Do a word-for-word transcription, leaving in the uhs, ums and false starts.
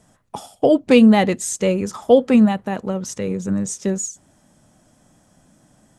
hoping that it stays, hoping that that love stays. And it's just,